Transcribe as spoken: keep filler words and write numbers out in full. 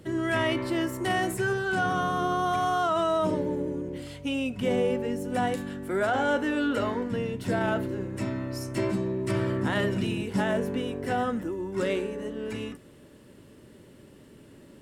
In righteousness alone, he gave his life for other lonely travelers, and he has become the way that